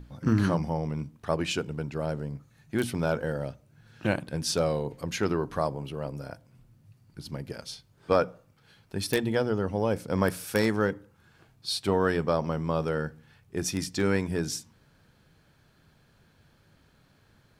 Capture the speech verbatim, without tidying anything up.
like mm-hmm. come home and probably shouldn't have been driving. He was from that era. Right. And so I'm sure there were problems around that, is my guess. But they stayed together their whole life. And my favorite story about my mother is he's doing his